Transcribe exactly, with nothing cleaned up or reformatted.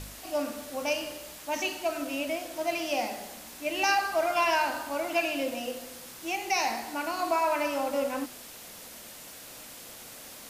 உடை, வசிக்கும் வீடு முதலிய எல்லா பொருளா பொருள்களிலுமே இந்த மனோபாவனையோடு நம்